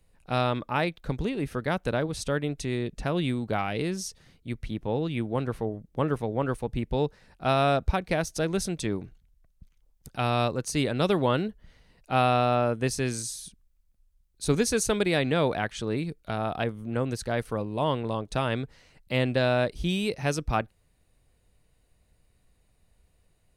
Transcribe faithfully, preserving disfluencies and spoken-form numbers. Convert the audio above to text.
Um, I completely forgot that I was starting to tell you guys, you people, you wonderful, wonderful, wonderful people, uh, podcasts I listen to. Uh, let's see, another one. Uh, this is, so this is somebody I know, actually. Uh, I've known this guy for a long, long time, and uh, he has a podcast.